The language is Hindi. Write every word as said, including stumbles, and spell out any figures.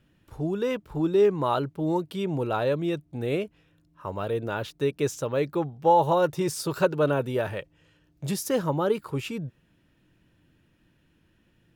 फूले फूले मालपुओं की मुलायमियत ने हमारे नाश्ते के समय को बहुत ही सुखद बना दिया है, जिससे हमारी खुशी